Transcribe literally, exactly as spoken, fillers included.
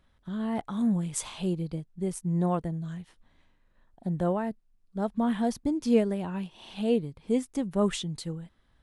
I always hated it, this northern life. And though I loved my husband dearly, I hated his devotion to it.